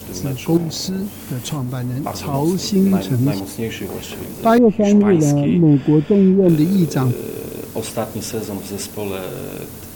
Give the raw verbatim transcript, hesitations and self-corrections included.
子公司的创办人曹兴诚。八月三日呢，美国众议院的议长